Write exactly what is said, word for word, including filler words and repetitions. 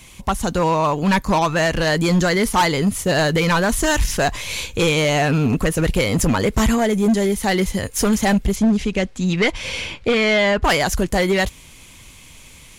Ho passato una cover di Enjoy the Silence dei Nada Surf, e um, questo perché insomma le parole di Enjoy the Silence sono sempre significative, e poi ascoltare diversi